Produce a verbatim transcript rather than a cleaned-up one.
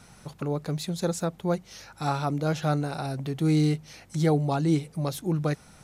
خپلواک کمیسیون سره ثبت وای. همدا شان د دوی یو مالی مسؤل باید